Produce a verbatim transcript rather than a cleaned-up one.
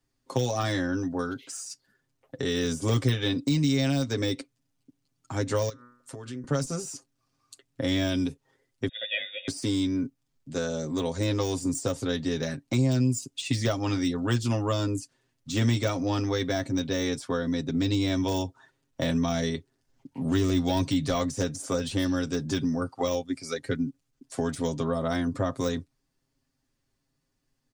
Coal Iron Works is located in Indiana. They make hydraulic forging presses. And if you've seen the little handles and stuff that I did at Ann's, she's got one of the original runs. Jimmy got one way back in the day. It's where I made the mini anvil and my really wonky dog's head sledgehammer that didn't work well because I couldn't forge weld the wrought iron properly.